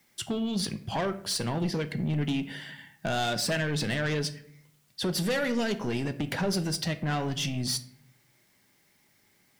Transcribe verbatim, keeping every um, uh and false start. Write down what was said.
schools and parks and all these other community uh, centers and areas. So it's very likely that because of this technology's